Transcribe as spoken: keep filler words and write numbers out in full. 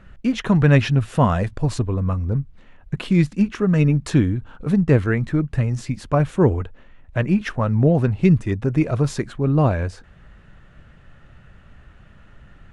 each combination of five possible among them, accused each remaining two of endeavouring to obtain seats by fraud, and each one more than hinted that the other six were liars.